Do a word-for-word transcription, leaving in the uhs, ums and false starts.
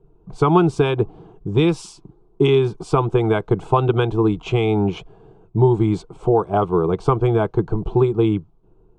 Someone said this is something that could fundamentally change movies forever, like something that could completely